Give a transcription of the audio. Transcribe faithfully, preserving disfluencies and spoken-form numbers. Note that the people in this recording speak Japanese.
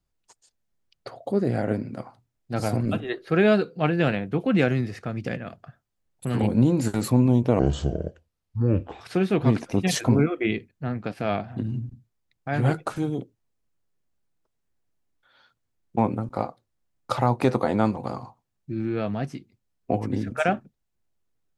どこでやるんだ。だから、マジそん、で、それはあれだよね。どこでやるんですかみたいな。このに、そう、人数そんなにいたらさ、もう、それぞれ確定しないとしかも、土曜日、なんかさ、うん、予早めに、約、もうなんか、カラオケとかになるのかな。うわ、マジ。いつ最初から、